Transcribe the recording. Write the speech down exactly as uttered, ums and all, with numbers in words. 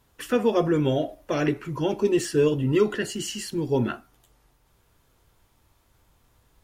favorablement par les plus grands connaisseurs du néoclassicisme romain.